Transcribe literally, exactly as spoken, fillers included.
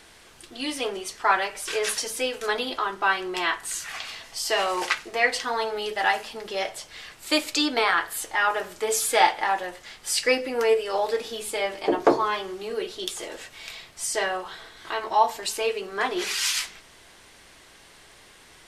using these products is to save money on buying mats. So they're telling me that I can get fifty mats out of this set, out of scraping away the old adhesive and applying new adhesive. So I'm all for saving money.